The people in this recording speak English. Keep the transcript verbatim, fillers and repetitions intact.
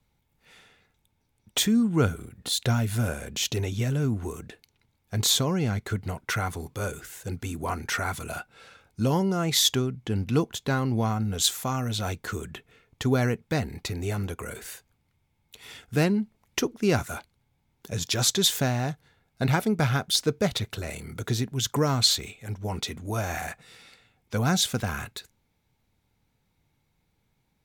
Two roads diverged in a yellow wood, and sorry I could not travel both and be one traveller, long I stood and looked down one as far as I could, to where it bent in the undergrowth. Then took the other, as just as fair, and having perhaps the better claim because it was grassy and wanted wear, though as for that,